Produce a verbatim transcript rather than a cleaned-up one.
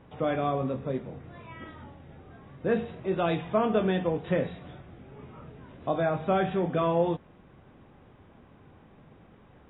Strait Islander people. This is a fundamental test of our social goals